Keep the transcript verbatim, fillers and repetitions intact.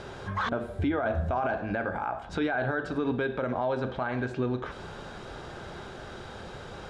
A fear I thought I'd never have. So yeah, it hurts a little bit, but I'm always applying this little